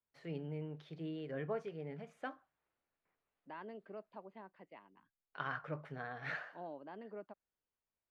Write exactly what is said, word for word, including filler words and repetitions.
수 있는 길이 넓어지기는 했어? 나는 그렇다고 생각하지 않아. 아, 그렇구나. 어, 나는 그렇다고